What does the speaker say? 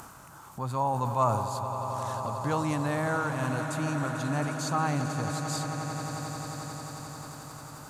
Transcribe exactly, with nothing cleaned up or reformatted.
was all the buzz. A billionaire and a team of genetic scientists